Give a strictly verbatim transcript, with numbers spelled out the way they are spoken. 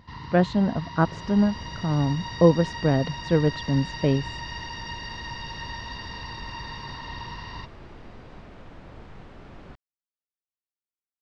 expression of obstinate calm overspread Sir Richmond's face.